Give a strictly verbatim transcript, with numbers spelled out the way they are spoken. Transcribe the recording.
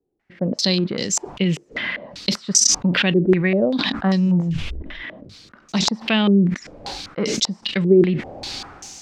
different stages is it's just incredibly real, and I just found it just a really